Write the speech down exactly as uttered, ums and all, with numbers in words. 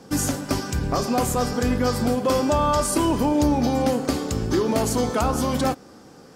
As nossas brigas mudam nosso rumo e o nosso caso já...